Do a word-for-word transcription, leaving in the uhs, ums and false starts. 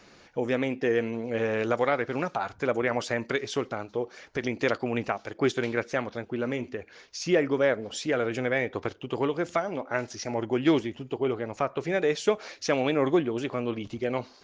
ovviamente mh, eh, lavorare per una parte, lavoriamo sempre e soltanto per l'intera comunità. Per questo ringraziamo tranquillamente sia il governo sia la Regione Veneto per tutto quello che fanno, anzi siamo orgogliosi di tutto quello che hanno fatto fino adesso, siamo meno orgogliosi quando litigano.